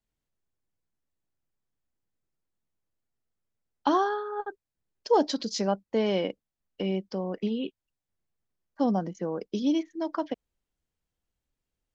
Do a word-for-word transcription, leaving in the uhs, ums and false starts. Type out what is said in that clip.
あーとはちょっと違って、えっと、い、そうなんですよ。イギリスのカフェ